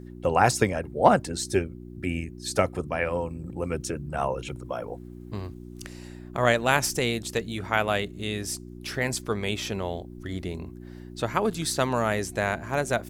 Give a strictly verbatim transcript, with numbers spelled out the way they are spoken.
the last thing I'd want is to be stuck with my own limited knowledge of the Bible. Hmm. All right, last stage that you highlight is transformational reading. So how would you summarize that? How does that